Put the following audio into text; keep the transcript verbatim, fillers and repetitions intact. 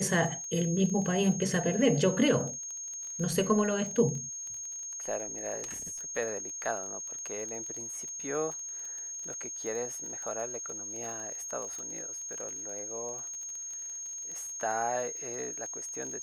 el mismo país empieza a perder, yo creo. No sé cómo lo ves tú. Claro, mira, es súper delicado, ¿no? Porque él en principio lo que quiere es mejorar la economía de Estados Unidos, pero luego está eh, la cuestión de